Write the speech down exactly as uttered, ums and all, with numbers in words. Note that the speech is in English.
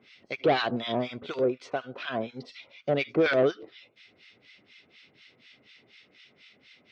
a gardener I employed sometimes, and a girl